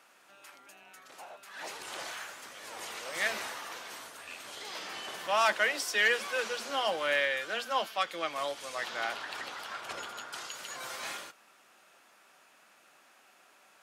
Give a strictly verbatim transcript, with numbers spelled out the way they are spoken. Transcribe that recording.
Again? Fuck, are you serious? Dude, there's no way. There's no fucking way my ult went like that.